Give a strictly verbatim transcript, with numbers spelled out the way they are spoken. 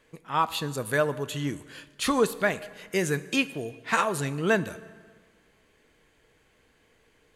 options available to you. Truist Bank is an equal housing lender.